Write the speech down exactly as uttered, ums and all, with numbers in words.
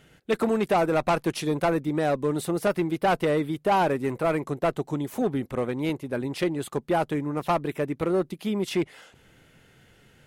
Le comunità della parte occidentale di Melbourne sono state invitate a evitare di entrare in contatto con i fumi provenienti dall'incendio scoppiato in una fabbrica di prodotti chimici